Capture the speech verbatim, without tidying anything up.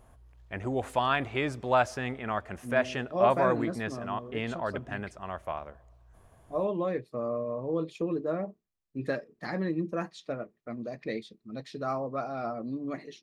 and who will find his blessing in our confession اه of our فعلا weakness and نسمع in our شخصا dependence on our Father. اه والله فهو الشغل ده انت تعامل ان انت رايح تشتغل، فاهم؟ ده اكل عيشك، مالكش دعوه بقى مين وحش